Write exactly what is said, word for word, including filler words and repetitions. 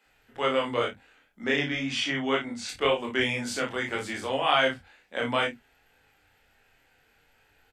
with him, but maybe she wouldn't spill the beans simply because he's alive and might